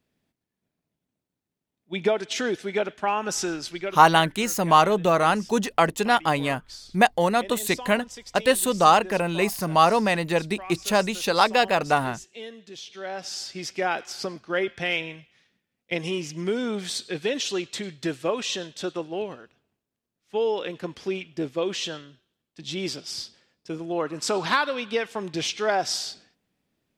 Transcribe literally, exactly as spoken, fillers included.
ਹਾਲਾਂਕਿ ਸਮਾਰੋਹ ਦੌਰਾਨ ਕੁਝ ਅੜਚਨਾਂ ਆਈਆਂ। ਮੈਂ ਉਹਨਾਂ ਤੋਂ ਸਿੱਖਣ ਅਤੇ ਸੁਧਾਰ ਕਰਨ ਲਈ ਸਮਾਰੋਹ ਮੈਨੇਜਰ ਦੀ ਇੱਛਾ ਦੀ ਸ਼ਲਾਘਾ ਕਰਦਾ ਹਾਂ। And he moves eventually to devotion to the Lord, full and complete devotion to Jesus, to the Lord. And so how do we get from distress